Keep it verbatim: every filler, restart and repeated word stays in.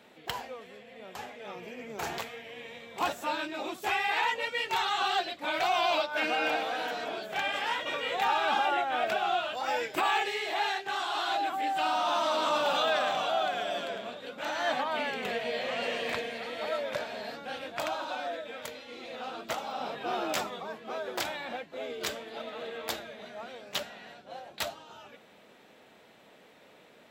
हसन हुसैन भी नाल खड़ोते हुसैन भी नाल खड़ोते खड़ी है नाल फिजा मत बैठी है दरबार जमीरा बाबा मत बैठी है।